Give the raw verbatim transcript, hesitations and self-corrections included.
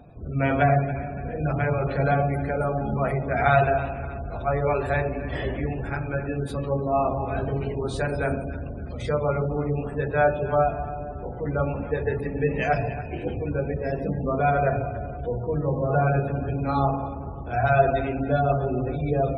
أما بعد، فإن خير الكلام كلام الله تعالى، وخير الهدي هدي محمد صلى الله عليه وسلم، وشر الأمور محدثاتها، وكل محدثة بدعة، وكل بدعة ضلالة، وكل ضلالة في النار. أعاذني الله وإياكم